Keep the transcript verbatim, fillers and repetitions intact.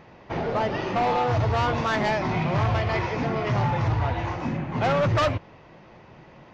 like collar around my head, around my neck isn't really helping that much. I don't know